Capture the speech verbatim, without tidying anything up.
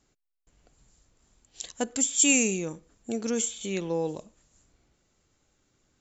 отпусти ее не грусти лола